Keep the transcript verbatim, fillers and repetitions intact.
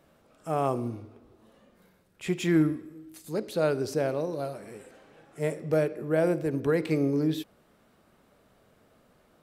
Um, Choo Choo flips out of the saddle, uh, but rather than breaking loose